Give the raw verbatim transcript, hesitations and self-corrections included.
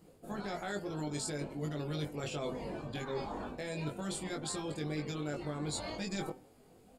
First got hired for the role, they said, we're going to really flesh out Diggle. And the first few episodes, they made good on that promise. They did.